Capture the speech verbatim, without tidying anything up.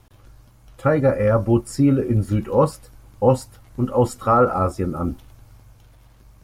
Tiger Air bot Ziele in Südost-, Ost- und Australasien an.